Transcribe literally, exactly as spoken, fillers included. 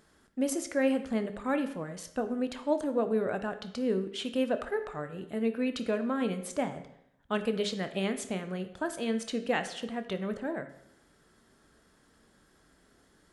Missus Gray had planned a party for us, but when we told her what we were about to do, she gave up her party and agreed to go to mine instead, on condition that Anne's family plus Anne's two guests should have dinner with her.